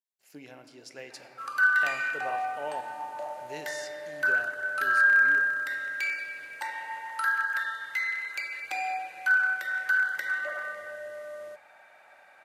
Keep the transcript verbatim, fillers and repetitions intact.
three hundred years later. And above all, this Ida is real.